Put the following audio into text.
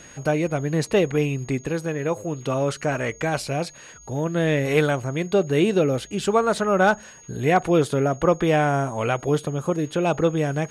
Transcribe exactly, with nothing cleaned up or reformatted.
Pantalla también este veintitrés de enero junto a Óscar Casas con eh, el lanzamiento de Ídolos, y su banda sonora le ha puesto la propia, o la ha puesto mejor dicho, la propia Ana